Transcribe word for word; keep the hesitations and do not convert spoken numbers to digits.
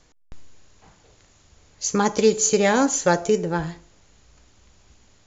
смотреть сериал сваты два